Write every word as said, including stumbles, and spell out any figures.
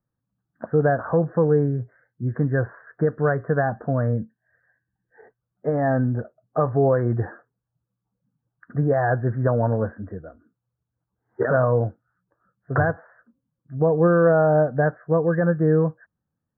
so that hopefully you can just skip right to that point and avoid the ads if you don't want to listen to them. Yep. So, so that's what we're uh, that's what we're gonna do.